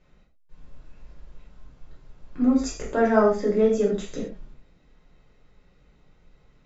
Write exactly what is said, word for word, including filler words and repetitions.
мультики пожалуйста для девочки